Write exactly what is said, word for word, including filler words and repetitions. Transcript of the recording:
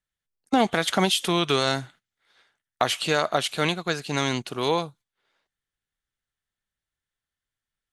Não, praticamente tudo, é. Acho que a, acho que a única coisa que não entrou.